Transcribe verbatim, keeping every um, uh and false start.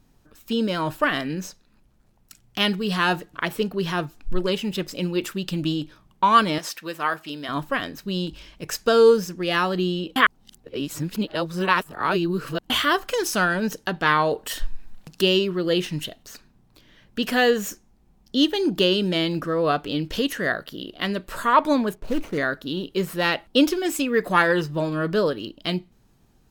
female friends, and we have, I think we have relationships in which we can be honest with our female friends. We expose reality. I have concerns about gay relationships because even gay men grow up in patriarchy. And the problem with patriarchy is that intimacy requires vulnerability. And